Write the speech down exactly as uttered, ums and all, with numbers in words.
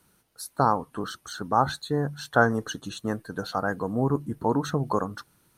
"Stał tuż przy baszcie, szczelnie przyciśnięty do szarego muru i poruszał gorączkowo